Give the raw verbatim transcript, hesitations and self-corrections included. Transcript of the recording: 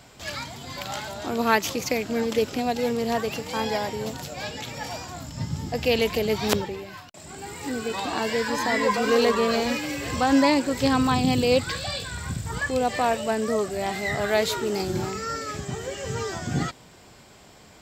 और वो आज की एक्साइटमेंट भी देखने वाली है। और मेरे हाथ देखिए कहाँ जा रही है, अकेले अकेले घूम रही है। ये देखिए आगे भी सारे झूले लगे हुए हैं, बंद हैं क्योंकि हम आए हैं लेट। पूरा पार्क बंद हो गया है और रश भी नहीं है।